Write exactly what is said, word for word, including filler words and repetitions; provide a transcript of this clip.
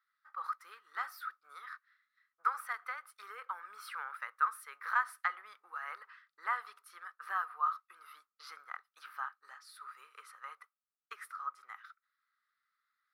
porter, la soutenir. Dans sa tête, il est en mission en fait. Hein. C'est grâce à lui ou à elle, la victime va avoir une vie géniale. Il va la sauver et ça va être extraordinaire.